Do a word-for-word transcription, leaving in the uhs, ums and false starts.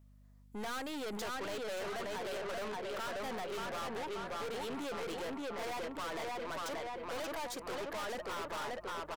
நானி என்ற புனைப்பெயருடன் அறியப்படும் காட்ட நவீன் பாபு ஒரு இந்திய நடிகர், தயாரிப்பாளர் மற்றும் தொலைக்காட்சி தொகுப்பாளர் ஆவார்.